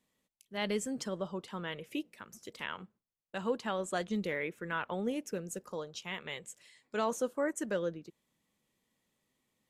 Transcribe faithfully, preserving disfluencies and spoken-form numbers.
That is until the Hotel Magnifique comes to town. The hotel is legendary for not only its whimsical enchantments, but also for its ability to